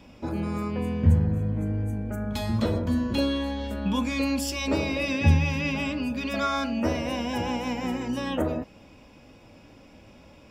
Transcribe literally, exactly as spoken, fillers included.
Bugün senin günün anne.